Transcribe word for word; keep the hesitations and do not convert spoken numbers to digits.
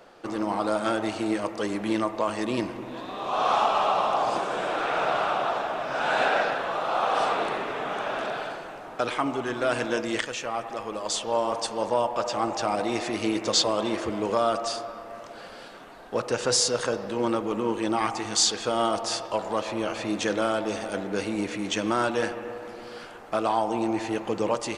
وعلى آله الطيبين الطاهرين. الحمد لله الذي خشعت له الأصوات وضاقت عن تعريفه تصاريف اللغات وتفسخت دون بلوغ نعته الصفات، الرفيع في جلاله، البهي في جماله، العظيم في قدرته،